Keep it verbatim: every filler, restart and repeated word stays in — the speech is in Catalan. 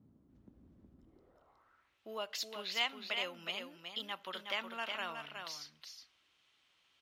Ho exposem breument i n'aportem les raons.